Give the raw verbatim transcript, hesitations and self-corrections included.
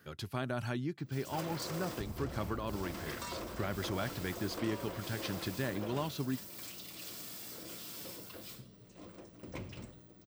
To find out how you could pay almost nothing for covered auto repairs. Drivers who activate this vehicle protection today will also receive